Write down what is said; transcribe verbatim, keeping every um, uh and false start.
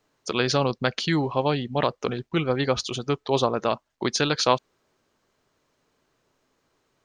Aastal ei saanud McHugh Hawaii maratonil põlvevigastuse tõttu osaleda, kuid selleks aastaks